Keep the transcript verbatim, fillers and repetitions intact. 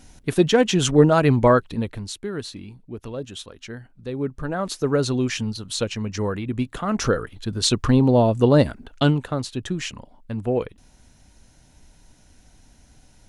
If the judges were not embarked in a conspiracy with the legislature, they would pronounce the resolutions of such a majority to be contrary to the supreme law of the land, unconstitutional, and void.